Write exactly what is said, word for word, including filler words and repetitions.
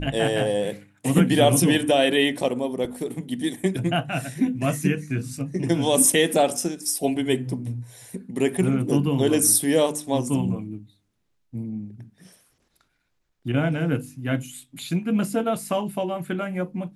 Ee, O da bir güzel, o artı da bir olur. daireyi karıma bırakıyorum gibi. Vasiyet diyorsun. Vasiyet artı son bir mektup bırakırdım Evet, o da da öyle olabilir. suya O da atmazdım. olabilir. Hmm. Yani evet. Ya şimdi mesela sal falan filan yapmak